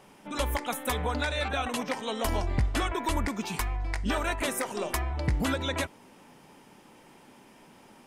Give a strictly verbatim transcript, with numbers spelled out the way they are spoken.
du la faqastal boo naree daanu mu jox la loxo loo dugg mu dugg ci yow rek kay soxla bu lëg la